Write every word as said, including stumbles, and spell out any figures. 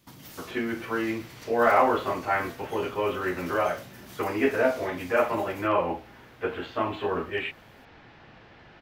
for two, three, four hours sometimes before the clothes are even dry. So when you get to that point, you definitely know that there's some sort of issue.